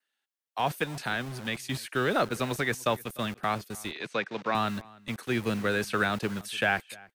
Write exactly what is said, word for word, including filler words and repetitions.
oftentimes makes you screw it up. It's almost like a self-fulfilling prophecy. It's like LeBron in Cleveland where they surround him with Shaq